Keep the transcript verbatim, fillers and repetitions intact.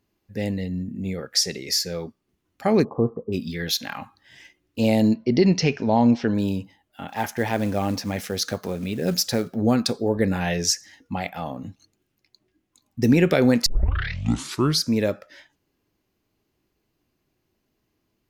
been in New York City, so probably close to eight years now. And it didn't take long for me, uh, after having gone to my first couple of meetups, to want to organize my own. The meetup I went to, the first meetup